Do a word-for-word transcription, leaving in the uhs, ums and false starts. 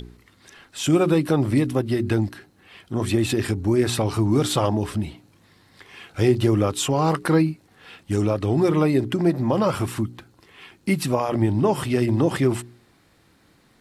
sodat hy kan weet wat jy dink en of jy sy gebooie sal gehoorsaam of nie. Hy het jou laat swaar kry, jou laat honger ly en toe met manna gevoed, iets waarmee nog jy nog jou